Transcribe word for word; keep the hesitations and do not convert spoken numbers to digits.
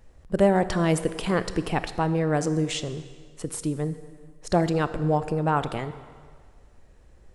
But there are ties that can't be kept by mere resolution, said Stephen, starting up and walking about again.